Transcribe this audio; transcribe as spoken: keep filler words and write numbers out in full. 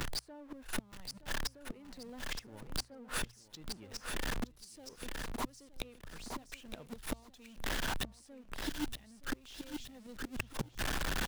so refined, so intellectual, so fastidious, with so exquisite a perception of the faulty, and so keen an appreciation of the beautiful.